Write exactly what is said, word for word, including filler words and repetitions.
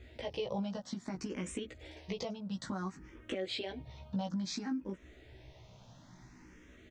থাকে omega three fatty acid, vitamin B twelve, calcium, magnesium ও